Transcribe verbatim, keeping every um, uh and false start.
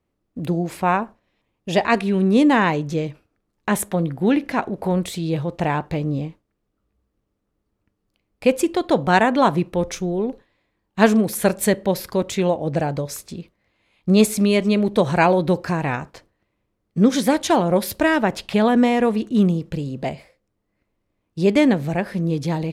Dúfa, že ak ju nenájde, aspoň guľka ukončí jeho trápenie. Keď si toto Baradla vypočul, až mu srdce poskočilo od radosti. Nesmierne mu to hralo do karát. Nuž začal rozprávať Kelemérovi iný príbeh. Jeden vrch neďaleko